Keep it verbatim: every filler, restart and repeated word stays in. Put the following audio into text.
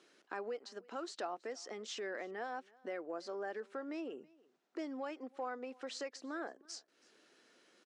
I went to the post office, and sure enough, there was a letter for me. Been waiting for me for six months.